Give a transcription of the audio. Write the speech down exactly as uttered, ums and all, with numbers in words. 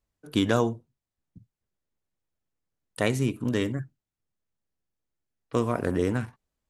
Kỳ đâu, cái gì cũng đến à? Tôi gọi là đến à?